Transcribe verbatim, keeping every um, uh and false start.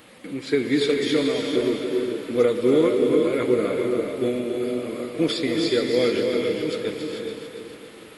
um serviço adicional para o morador da área rural, com a consciência lógica da busca